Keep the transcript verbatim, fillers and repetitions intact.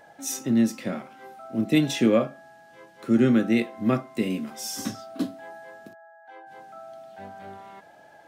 in his car. 運転手は車で待っています。